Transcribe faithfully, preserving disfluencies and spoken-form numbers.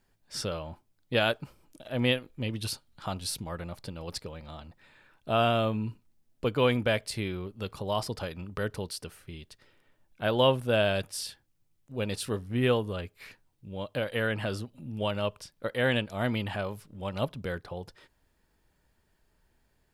So, yeah, I mean, maybe just Hanji's smart enough to know what's going on. Um, but going back to the Colossal Titan, Bertolt's defeat, I love that when it's revealed, like, one, Eren has one-upped, or Eren and Armin have one-upped Bertolt.